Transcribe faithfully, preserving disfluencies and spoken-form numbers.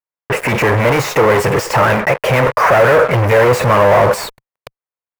featured many stories of his time at Camp Crowder in various monologues.